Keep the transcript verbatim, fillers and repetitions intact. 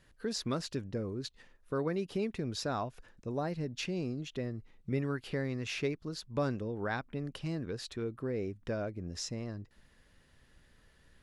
Chris must have dozed, for when he came to himself, the light had changed, and men were carrying a shapeless bundle wrapped in canvas to a grave dug in the sand.